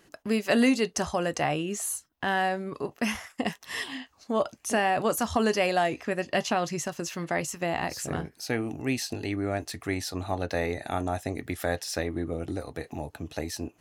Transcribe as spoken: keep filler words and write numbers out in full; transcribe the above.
We've alluded to holidays. Um, what uh, what's a holiday like with a, a child who suffers from very severe eczema? So, so recently we went to Greece on holiday, and I think it'd be fair to say we were a little bit more complacent